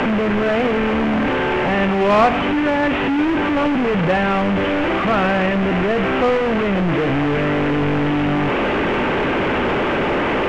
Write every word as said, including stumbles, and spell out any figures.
and rain, and watched her as she floated down, crying the dreadful wind and rain.